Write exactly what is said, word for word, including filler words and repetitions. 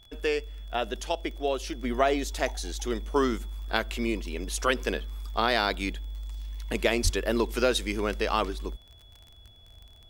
There, uh, the topic was, should we raise taxes to improve our community and strengthen it? I argued against it. And look, for those of you who weren't there, I was, look,